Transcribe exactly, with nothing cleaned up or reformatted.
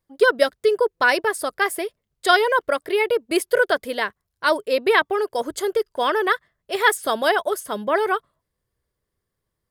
ଯୋଗ୍ୟ ବ୍ୟକ୍ତିଙ୍କୁ ପାଇବା ସକାଶେ ଚୟନ ପ୍ରକ୍ରିୟାଟି ବିସ୍ତୃତ ଥିଲା, ଆଉ ଏବେ ଆପଣ କହୁଛନ୍ତି କ'ଣ ନା ଏହା ସମୟ ଓ ସମ୍ବଳର